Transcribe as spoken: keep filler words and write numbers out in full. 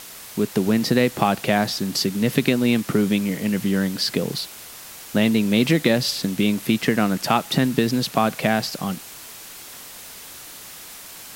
with the Win Today podcast and significantly improving your interviewing skills, landing major guests and being featured on a top ten business podcast on